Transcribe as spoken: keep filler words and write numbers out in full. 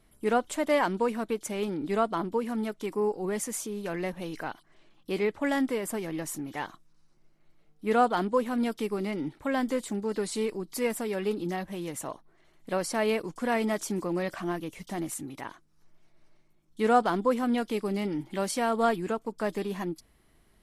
유럽 최대 안보협의체인 유럽안보협력기구 오에스씨 연례회의가 이일 폴란드에서 열렸습니다. 유럽안보협력기구는 폴란드 중부도시 우츠에서 열린 이날 회의에서 러시아의 우크라이나 침공을 강하게 규탄했습니다. 유럽안보협력기구는 러시아와 유럽 국가들이 함께